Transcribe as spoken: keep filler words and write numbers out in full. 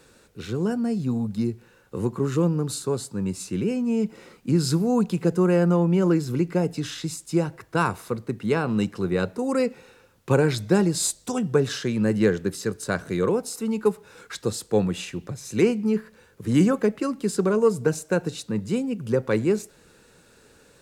жила на юге, в окруженном соснами селении, и звуки, которые она умела извлекать из шести октав фортепианной клавиатуры, порождали столь большие надежды в сердцах ее родственников, что с помощью последних в ее копилке собралось достаточно денег для поездки